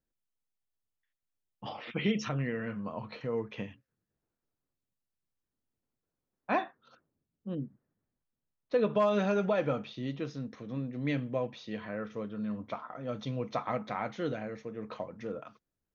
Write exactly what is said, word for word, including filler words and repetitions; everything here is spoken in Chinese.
哦，非常圆润嘛，OK OK。哎，嗯，这个包它的外表皮就是普通的就面包皮，还是说就那种炸要经过炸炸制的，还是说就是烤制的？